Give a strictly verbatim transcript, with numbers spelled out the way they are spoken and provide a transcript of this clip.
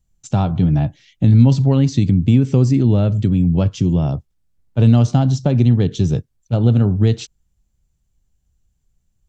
Stop doing that. And most importantly, so you can be with those that you love, doing what you love. But I know it's not just about getting rich, is it? It's about living a rich